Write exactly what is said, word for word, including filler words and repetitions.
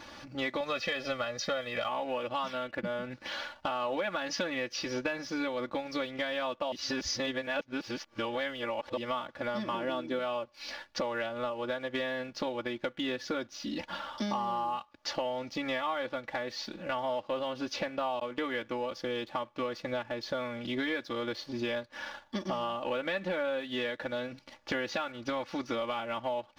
你的工作确实是蛮顺利的，然后我的话呢，可能啊、呃、我也蛮顺利的其实，但是我的工作应该要到是那边的是罗威米罗嘛，可能马上就要走人了。我在那边做我的一个毕业设计啊、呃，从今年二月份开始，然后合同是签到六月多，所以差不多现在还剩一个月左右的时间。啊、呃，我的 mentor 也可能就是像你这么负责吧，然后